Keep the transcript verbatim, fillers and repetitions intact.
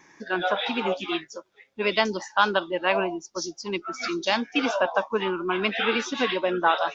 transattivi di utilizzo, prevedendo standard e regole di esposizione più stringenti rispetto a quelle normalmente previste per gli open data.